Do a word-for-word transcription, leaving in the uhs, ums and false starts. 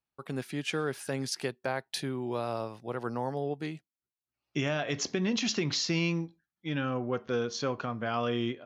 work in the future if things get back to uh, whatever normal will be? Yeah, it's been interesting seeing, you know, what the Silicon Valley